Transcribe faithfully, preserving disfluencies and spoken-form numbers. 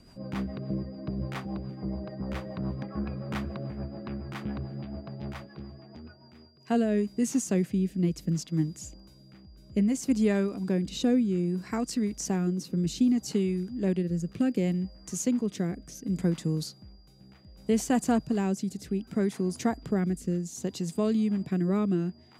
Hello, this is Sophie from Native Instruments. In this video, I'm going to show you how to route sounds from Maschine two loaded as a plugin to single tracks in Pro Tools. This setup allows you to tweak Pro Tools track parameters such as volume and panorama